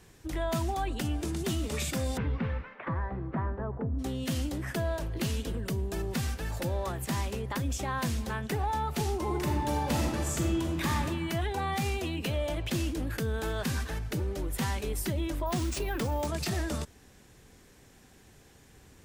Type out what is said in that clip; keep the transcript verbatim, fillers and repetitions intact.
跟我一米数，看淡了功名和利禄，活在当下难得糊涂，心态越来越平和，不再随风起落成。